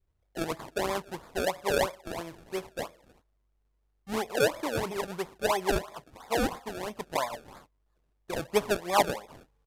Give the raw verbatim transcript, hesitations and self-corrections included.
and expand to software or systems. You also want to be able to display work across the enterprise at different levels.